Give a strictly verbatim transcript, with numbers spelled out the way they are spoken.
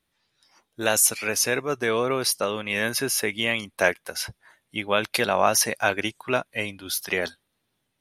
Las reservas de oro estadounidenses seguían intactas, igual que la base agrícola e industrial.